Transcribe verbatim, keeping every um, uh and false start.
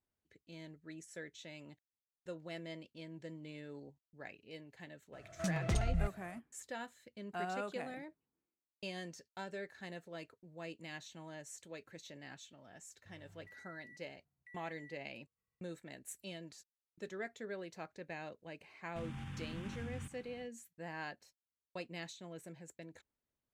in researching the women in the new, right, in kind of like tradwife okay. stuff in particular. Okay. And other kind of like white nationalist, white Christian nationalist, kind of like current day, modern day movements. And the director really talked about like how dangerous it is that white nationalism has been